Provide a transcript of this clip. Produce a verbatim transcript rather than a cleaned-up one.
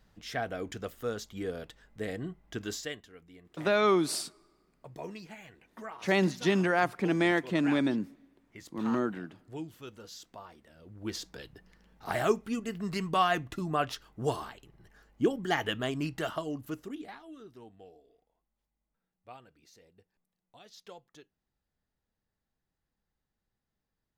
shadow to the first yurt, then to the center of the encampment. Those a bony hand transgender African-American women His were partner, murdered. Wolford the Spider whispered, I hope you didn't imbibe too much wine. Your bladder may need to hold for three hours or more. Barnaby said, I stopped at...